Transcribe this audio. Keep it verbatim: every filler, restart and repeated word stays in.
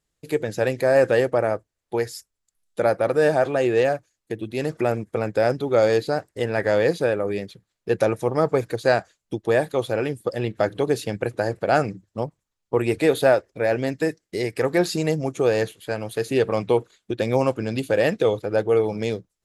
que pensar en cada detalle para, pues, tratar de dejar la idea que tú tienes plan- planteada en tu cabeza, en la cabeza de la audiencia. De tal forma, pues, que, o sea, tú puedas causar el, inf- el impacto que siempre estás esperando, ¿no? Porque es que, o sea, realmente eh, creo que el cine es mucho de eso. O sea, no sé si de pronto tú tengas una opinión diferente o estás de acuerdo conmigo.